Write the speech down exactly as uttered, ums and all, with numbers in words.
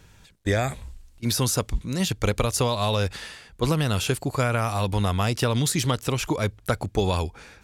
Ja, kým som sa, nie že prepracoval, ale podľa mňa na šéfkuchára alebo na majiteľa musíš mať trošku aj takú povahu.